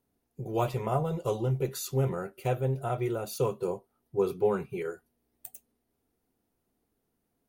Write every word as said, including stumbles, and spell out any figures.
Guatemalan Olympic swimmer Kevin Avila Soto was born here.